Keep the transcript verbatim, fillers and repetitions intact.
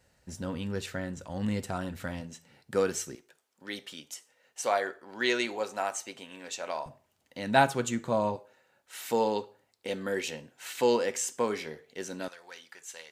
no English friends, only Italian friends, go to sleep, repeat. So I really was not speaking English at all. And that's what you call full immersion. Full exposure is another way you could say it.